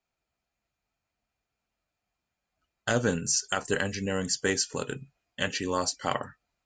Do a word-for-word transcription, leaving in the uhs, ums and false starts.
Evans after engineering space flooded, and she lost power.